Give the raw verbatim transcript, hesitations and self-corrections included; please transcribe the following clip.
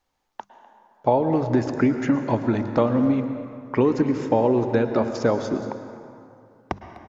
Paulus' description of Leitonomy closely follows that of Celsus.